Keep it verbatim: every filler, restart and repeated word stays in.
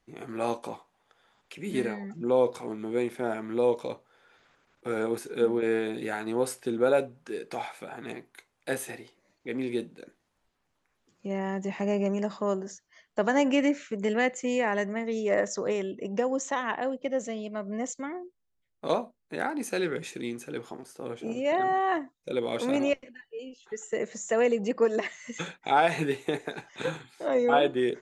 عملاقة كبيرة امم. وعملاقة، والمباني فيها عملاقة. و- وس- ويعني وسط البلد تحفة هناك، أثري، جميل جدا. يا دي حاجة جميلة خالص. طب انا جدي في دلوقتي على دماغي سؤال، الجو ساقع قوي كده زي ما بنسمع؟ اه يعني سالب عشرين، سالب خمستاشر، فاهم؟ ياه. سالب ومين عشرة. يقدر يعيش في الس... في السوالب دي كلها؟ عادي. ايوه. عادي.